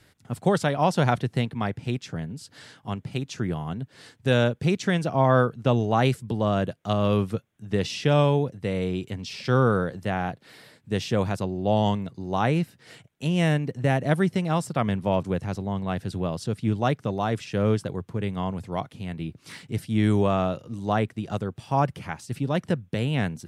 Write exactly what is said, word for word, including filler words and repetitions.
Of course, I also have to thank my patrons on Patreon. The patrons are the lifeblood of this show. They ensure that this show has a long life and that everything else that I'm involved with has a long life as well. So if you like the live shows that we're putting on with Rock Candy, if you uh, like the other podcasts, if you like the bands